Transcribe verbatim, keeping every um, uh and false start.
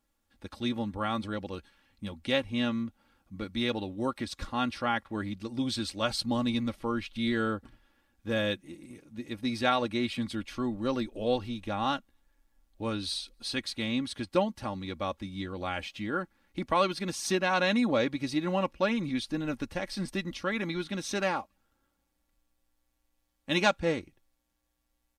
the Cleveland Browns are able to, you know, get him, but be able to work his contract where he loses less money in the first year, that if these allegations are true, really all he got was six games? Because don't tell me about the year last year. He probably was going to sit out anyway because he didn't want to play in Houston, and if the Texans didn't trade him, he was going to sit out. And he got paid.